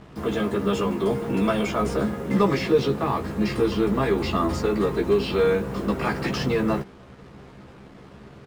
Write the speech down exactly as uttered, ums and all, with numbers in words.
Niespodziankę dla rządu. Mają szansę? No myślę, że tak. Myślę, że mają szansę, dlatego że no praktycznie na